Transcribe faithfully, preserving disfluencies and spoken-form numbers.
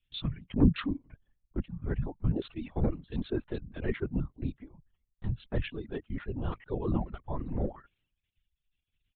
Sorry to intrude, but you heard how Ernest V. Holmes insisted that I should not leave you, and especially that you should not go alone upon the moor.